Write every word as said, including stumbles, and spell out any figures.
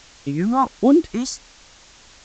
jünger und ich